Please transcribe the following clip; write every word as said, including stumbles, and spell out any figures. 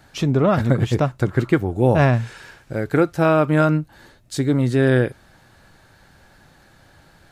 주인들은 아닐 것이다. 저는 그렇게 보고 네. 그렇다면 지금 이제